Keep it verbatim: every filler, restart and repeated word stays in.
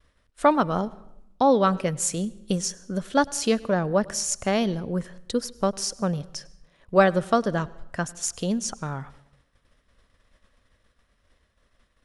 From above, all one can see is the flat circular wax scale with two spots on it, where the folded-up cast skins are.